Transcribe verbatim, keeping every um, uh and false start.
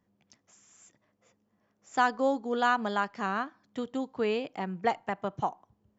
Sago Gula Melaka Tutu Kueh and Black Pepper Pork